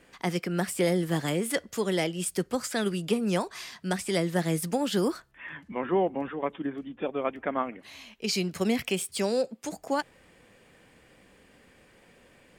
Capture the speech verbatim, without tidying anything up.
avec Martial Alvarez pour la liste Port-Saint-Louis gagnant. Martial Alvarez, bonjour. Bonjour, bonjour à tous les auditeurs de Radio Camargue. Et j'ai une première question. Pourquoi